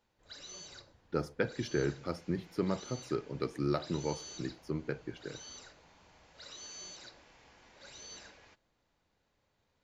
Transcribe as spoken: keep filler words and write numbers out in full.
Das Bettgestell passt nicht zur Matratze und das Lattenrost nicht zum Bettgestell.